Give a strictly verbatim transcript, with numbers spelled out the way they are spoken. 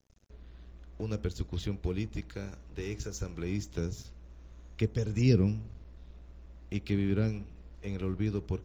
una persecución política de ex asambleístas que perdieron y que vivirán en el olvido por